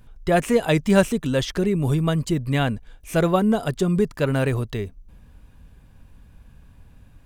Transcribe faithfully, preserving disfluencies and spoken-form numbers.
त्याचे ऐतिहासिक लष्करी मोहिमांचे ज्ञान सर्वांना अचंबित करणारे होते.